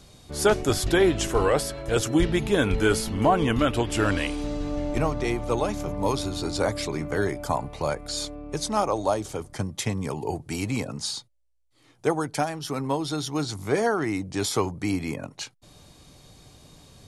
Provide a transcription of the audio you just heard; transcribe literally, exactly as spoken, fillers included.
Set the stage for us as we begin this monumental journey. You know, Dave, the life of Moses is actually very complex. It's not a life of continual obedience. There were times when Moses was very disobedient.